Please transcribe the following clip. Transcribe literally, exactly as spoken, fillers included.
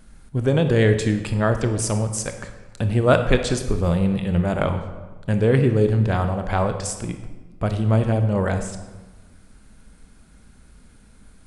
Within a day or two, King Arthur was somewhat sick, and he let pitch his pavilion in a meadow, and there he laid him down on a pallet to sleep, but he might have no rest.